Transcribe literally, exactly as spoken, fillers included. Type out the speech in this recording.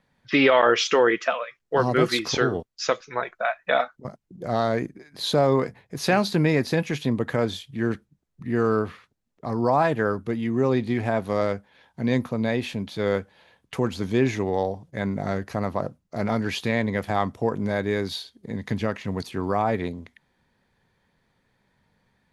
V R storytelling or oh, movies cool. or something like that. Yeah. Uh, so it sounds to me it's interesting because you're you're a writer, but you really do have a an inclination to towards the visual and uh, kind of a, an understanding of how important that is in conjunction with your writing.